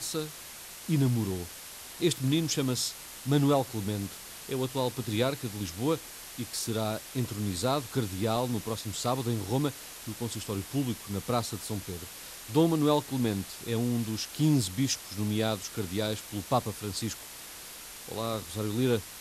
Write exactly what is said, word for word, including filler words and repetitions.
e namorou. Este menino chama-se Manuel Clemente. É o atual patriarca de Lisboa e que será entronizado cardeal no próximo sábado em Roma, no consistório público na Praça de São Pedro. Dom Manuel Clemente é um dos quinze bispos nomeados cardeais pelo Papa Francisco. Olá, Rosário Lira.